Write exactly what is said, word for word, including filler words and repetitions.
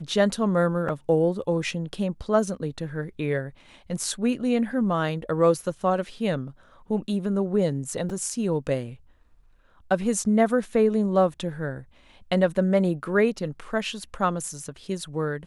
gentle murmur of old ocean came pleasantly to her ear, and sweetly in her mind arose the thought of him whom even the winds and the sea obey, of his never-failing love to her, and of the many great and precious promises of his word,